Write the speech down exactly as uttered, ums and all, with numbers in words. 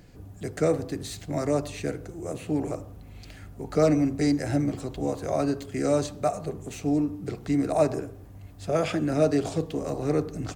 لكافة الاستثمارات الشركة وأصولها، وكان من بين أهم الخطوات إعادة قياس بعض الأصول بالقيمة العادلة. صحيح أن هذه الخطوة أظهرت